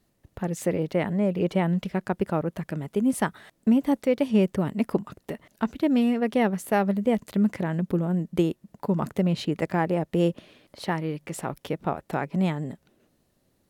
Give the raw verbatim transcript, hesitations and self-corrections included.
පරිසරයට යන්න, එළියට යන්න ටිකක් අපි කවුරුත් අකමැති නිසා. මේ තත්වයට හේතු වන්නේ කුමක්ද? අපිට මේ වගේ අවස්ථාවලදී ඇත්තටම කරන්න පුළුවන් දේ කුමක්ද මේ ශීත කාලේ අපේ ශාරීරික සෞඛ්‍යය පවත්වාගෙන යන්න?